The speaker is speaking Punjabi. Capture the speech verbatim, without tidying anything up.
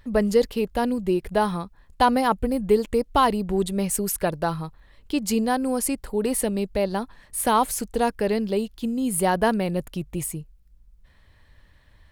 ਬੰਜਰ ਖੇਤਾਂ ਨੂੰ ਦੇਖਦਾ ਹਾਂ ਤਾਂ ਮੈਂ ਆਪਣੇ ਦਿਲ 'ਤੇ ਭਾਰੀ ਬੋਝ ਮਹਿਸੂਸ ਕਰਦਾ ਹਾਂ ਕੀ ਜਿਨ੍ਹਾਂ ਨੂੰ ਅਸੀਂ ਥੋੜ੍ਹੇ ਸਮੇਂ ਪਹਿਲਾਂ ਸਾਫ਼ ਸੁਥਰਾ ਕਰਨ ਲਈ ਕਿੰਨੀ ਜ਼ਿਆਦਾ ਮਿਹਨਤ ਕੀਤੀ ਸੀ।